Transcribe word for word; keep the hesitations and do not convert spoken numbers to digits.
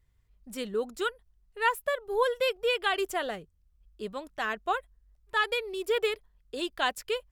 যে লোকজন রাস্তার ভুল দিক দিয়ে গাড়ি চালায় এবং তারপর তাদের নিজেদের এই কাজকে